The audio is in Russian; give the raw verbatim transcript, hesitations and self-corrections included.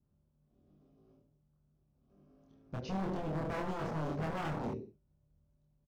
Почему ты не выполняешь мои команды?